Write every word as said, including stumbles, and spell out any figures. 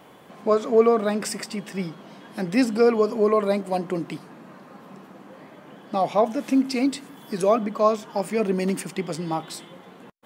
was all over rank sixty-three and this girl was all over rank one twenty. Now how the thing changed is all because of your remaining fifty percent marks.